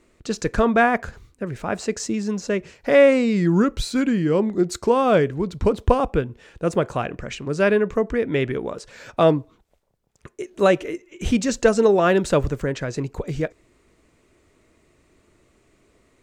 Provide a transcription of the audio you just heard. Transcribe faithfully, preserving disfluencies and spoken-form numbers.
just to come back every five, six seasons, say, hey, Rip City, um, it's Clyde. What's, what's poppin'? That's my Clyde impression. Was that inappropriate? Maybe it was. Um, it, like, it, he just doesn't align himself with the franchise. And he, he